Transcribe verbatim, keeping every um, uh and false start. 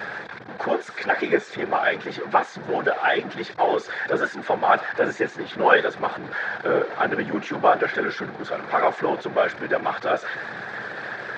Kurz, knackiges Thema eigentlich. Was wurde eigentlich aus? Das ist ein Format, das ist jetzt nicht neu, das machen äh, andere YouTuber an der Stelle. Schönen Gruß an Paraflow zum Beispiel, der macht das.